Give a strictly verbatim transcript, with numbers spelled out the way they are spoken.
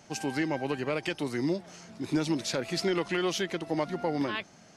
του Δήμου από εδώ και πέρα και του Δήμου, με την αίσθηση ότι εξ αρχής είναι η ολοκλήρωση και του κομματιού Παγωμένου.